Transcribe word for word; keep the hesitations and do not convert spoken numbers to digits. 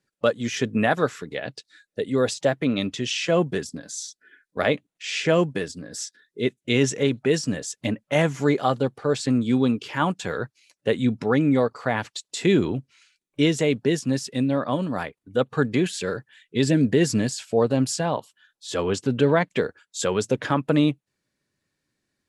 But you should never forget that you are stepping into show business, right? Show business. It is a business, and every other person you encounter that you bring your craft to is a business in their own right. The producer is in business for themselves. So is the director. So is the company